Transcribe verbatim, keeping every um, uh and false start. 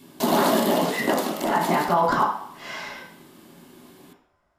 参加高考。